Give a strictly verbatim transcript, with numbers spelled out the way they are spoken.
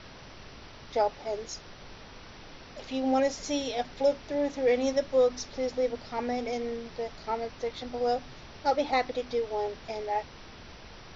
gel pens. If you want to see a flip through through any of the books, please leave a comment in the comment section below. I'll be happy to do one, and I